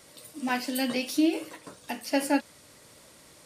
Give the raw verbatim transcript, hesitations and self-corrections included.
माशाल्लाह देखिए अच्छा सा